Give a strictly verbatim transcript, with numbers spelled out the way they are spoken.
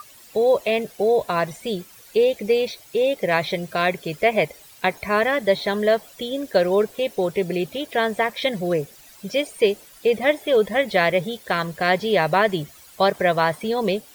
O N O R C एक देश एक राशन कार्ड के तहत अठारह दशमलव तीन करोड़ के पोर्टेबिलिटी ट्रांजैक्शन हुए, जिससे इधर से उधर जा रही कामकाजी आबादी और प्रवासियों में